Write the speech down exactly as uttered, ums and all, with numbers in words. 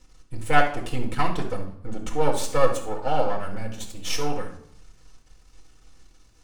In fact, the king counted them, and the twelve studs were all on Her Majesty's shoulder.